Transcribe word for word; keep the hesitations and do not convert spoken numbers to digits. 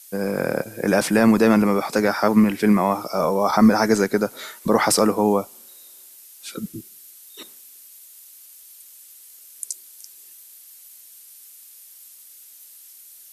آه، الافلام، ودايما لما بحتاج احمل فيلم او او احمل حاجه زي كده بروح اساله هو. ف...